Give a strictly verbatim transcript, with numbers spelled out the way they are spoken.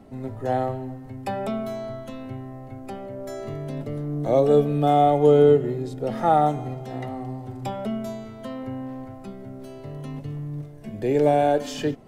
on the ground. All of my worries behind me now. Daylight shaking.